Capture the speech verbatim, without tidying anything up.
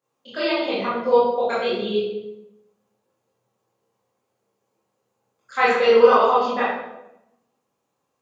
ก็ยังเห็นทำตัวปกติดี ใครจะไปรู้ล่ะว่าเขาคิดแบบ